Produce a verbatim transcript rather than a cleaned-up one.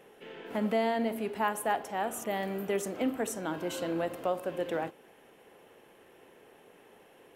And then if you pass that test, then there's an in-person audition with both of the directors.